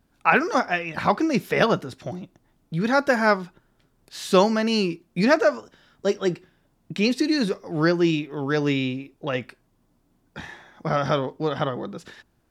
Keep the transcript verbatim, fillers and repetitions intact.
I don't know. I, how can they fail at this point? You would have to have so many, you'd have to have like, like game studios really, really like, how, how do, how do I word this?